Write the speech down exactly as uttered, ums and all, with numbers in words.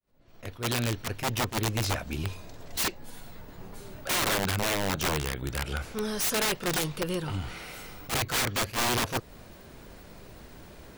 È quella nel parcheggio per i disabili? Sì. Beh, non è una gioia guidarla. Ma sarai prudente, vero? Mm. Ricorda che io la